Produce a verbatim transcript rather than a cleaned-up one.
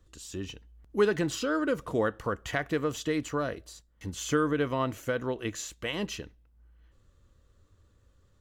decision. With a conservative court protective of states' rights, conservative on federal expansion,